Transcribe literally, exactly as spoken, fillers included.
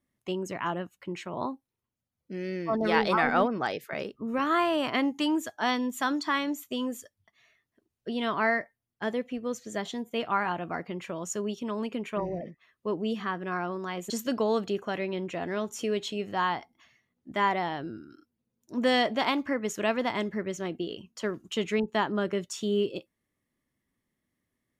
things are out of control. Mm, yeah, in our own life, right? Right. And things, and sometimes things, you know, are other people's possessions, they are out of our control. So we can only control mm-hmm. what, what we have in our own lives. Just the goal of decluttering in general to achieve that, that, um, the, the end purpose, whatever the end purpose might be, to, to drink that mug of tea